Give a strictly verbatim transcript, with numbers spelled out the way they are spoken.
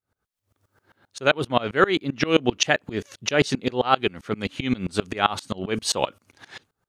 So that was my very enjoyable chat with Jason Ilargan from the Humans of the Arsenal website.